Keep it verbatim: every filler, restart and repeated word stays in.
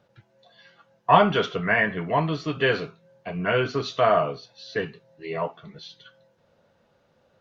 "I'm just a man who wanders the desert and knows the stars," said the alchemist.